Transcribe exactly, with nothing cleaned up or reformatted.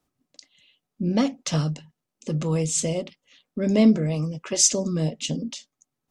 "Maktub," the boy said, remembering the crystal merchant.